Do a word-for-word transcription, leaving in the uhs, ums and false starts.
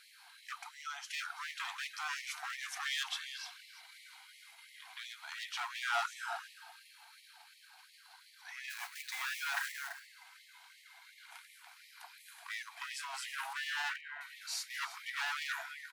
Snap